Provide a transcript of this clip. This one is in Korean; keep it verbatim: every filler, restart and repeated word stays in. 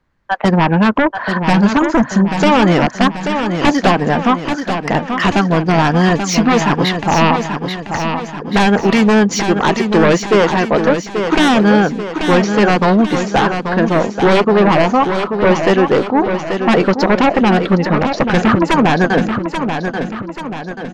대도 반응하고 나는 상상 진짜 많이 해봤다? 하지도 않으면서 그러니까 가장 먼저 나는 집을 사고 싶어. 나는 우리는 지금 아직도 월세에 살거든. 프라하는 월세가 너무 비싸. 그래서 월급을 받아서 월세를 내고 막 이것저것 하고 나면 돈이 별로 없어. 그래서 항상 나는 항상 나는 항상 나는